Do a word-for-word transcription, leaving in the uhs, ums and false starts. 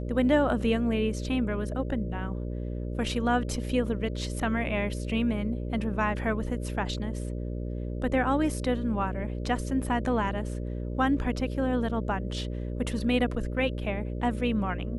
The window of the young lady's chamber was opened now, for she loved to feel the rich summer air stream in and revive her with its freshness. But there always stood in water, just inside the lattice, one particular little bunch, which was made up with great care every morning.